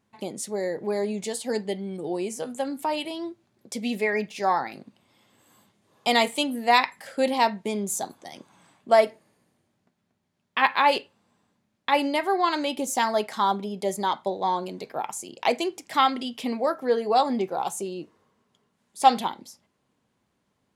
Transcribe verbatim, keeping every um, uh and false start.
seconds where, where you just heard the noise of them fighting to be very jarring. And I think that could have been something. Like, I I, I never want to make it sound like comedy does not belong in Degrassi. I think comedy can work really well in Degrassi sometimes.